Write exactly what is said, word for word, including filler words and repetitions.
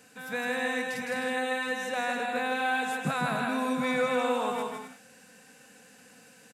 فکر ضربه از پهلو بیفت